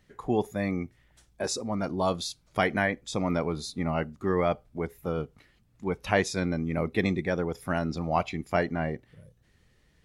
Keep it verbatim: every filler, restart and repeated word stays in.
a cool thing as someone that loves Fight Night, someone that was, you know, I grew up with the with Tyson and, you know, getting together with friends and watching Fight Night. Right.